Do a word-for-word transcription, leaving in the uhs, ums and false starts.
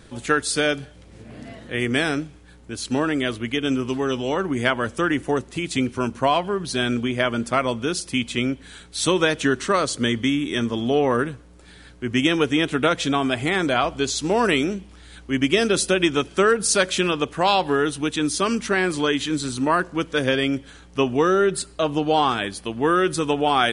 The church said, Amen. Amen. This morning, as we get into the Word of the Lord, we have our thirty-fourth teaching from Proverbs, and we have entitled this teaching, So That Your Trust May Be in the Lord. We begin with the introduction on the handout. This morning, we begin to study the third section of the Proverbs, which in some translations is marked with the heading, The Words of the Wise. The Words of the Wise.